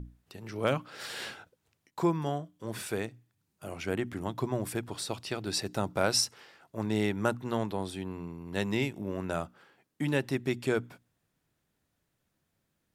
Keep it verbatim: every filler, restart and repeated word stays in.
joueurs. Comment on fait, alors je vais aller plus loin, comment on fait pour sortir de cette impasse ? On est maintenant dans une année où on a une A T P Cup